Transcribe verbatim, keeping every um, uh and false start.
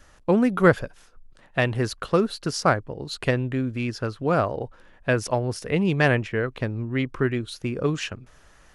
Only Griffith and his close disciples can do these as well, as almost any manager can reproduce the ocean.